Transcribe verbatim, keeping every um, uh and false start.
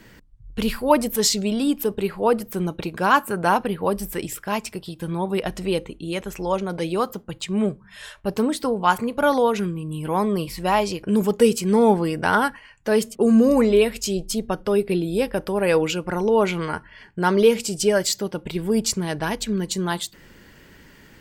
приходится шевелиться, приходится напрягаться, да, приходится искать какие-то новые ответы, и это сложно дается. Почему? Потому что у вас не проложены нейронные связи, ну вот эти новые, да, то есть уму легче идти по той колее, которая уже проложена, нам легче делать что-то привычное, да, чем начинать